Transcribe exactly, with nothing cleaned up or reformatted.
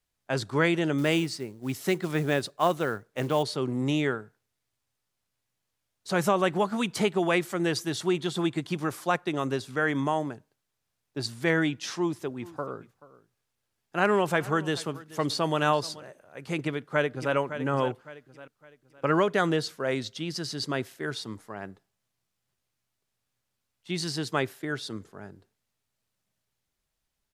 as great and amazing. We think of him as other and also near. So I thought, like, what can we take away from this this week just so we could keep reflecting on this very moment, this very truth that we've heard. And I don't know if I've heard this from, from someone else. I can't give it credit because I don't know. But I wrote down this phrase, Jesus is my fearsome friend. Jesus is my fearsome friend.